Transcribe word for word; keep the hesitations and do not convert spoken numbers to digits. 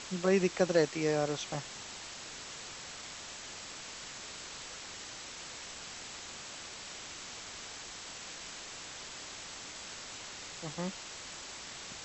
बड़ी दिक्कत रहती है यार उसमें। हम्म।